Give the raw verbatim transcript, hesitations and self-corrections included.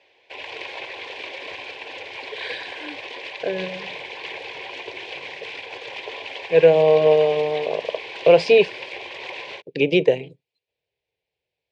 آآ ر رصيف، جديدة يعني.